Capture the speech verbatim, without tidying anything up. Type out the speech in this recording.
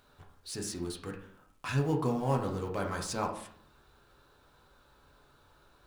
Sissy whispered. I will go on a little by myself.